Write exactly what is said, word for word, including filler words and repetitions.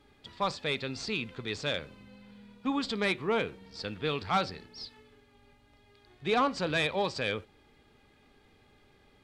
phosphate and seed could be sown? Who was to make roads and build houses? The answer lay also